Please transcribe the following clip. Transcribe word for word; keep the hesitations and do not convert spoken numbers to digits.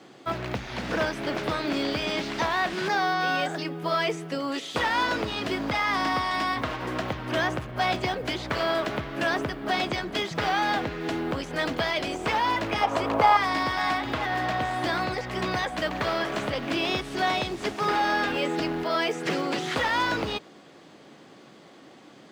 Просто помни лишь одно: если поезд ушел, не беда. Просто пойдем пешком, просто пойдем пешком. Пусть нам повезет, как всегда. Солнышко нас с тобой согреет своим теплом. Если поезд ушел,